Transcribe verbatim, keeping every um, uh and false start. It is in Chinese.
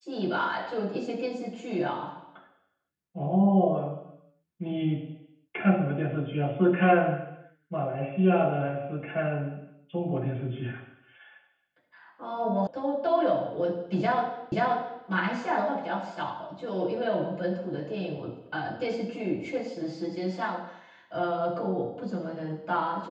季吧，就一些电视剧啊。哦，你看什么电视剧啊？是看马来西亚的还是看中国电视剧？哦，我都都有，我比较比较马来西亚的话比较少，就因为我们本土的电影，我呃电视剧确实时间上，呃跟我不怎么能搭，